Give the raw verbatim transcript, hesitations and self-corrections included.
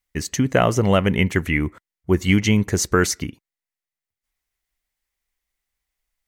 his two thousand eleven interview with Eugene Kaspersky.